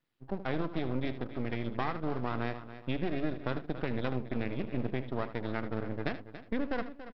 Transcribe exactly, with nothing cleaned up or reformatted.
ஐரோப்பிய ஒன்றியத்திற்கும் இடையில் பாரதூரமான எதிர் எதிர் கருத்துக்கள் நிலவும் பின்னணியில் இந்த பேச்சுவார்த்தைகள் நடந்து வருகின்றன. இருதரப்பு